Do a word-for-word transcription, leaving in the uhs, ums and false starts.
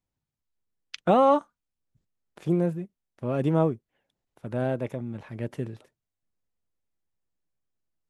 اه في الناس دي، فهو قديم اوي. فده ده كان من الحاجات ال...